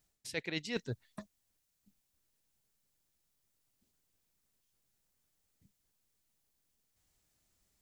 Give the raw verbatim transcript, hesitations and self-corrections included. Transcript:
Você acredita?